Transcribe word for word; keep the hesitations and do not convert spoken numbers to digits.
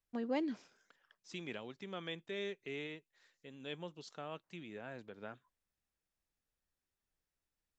Muy bueno. Sí, mira, últimamente eh, en- hemos buscado actividades, ¿verdad?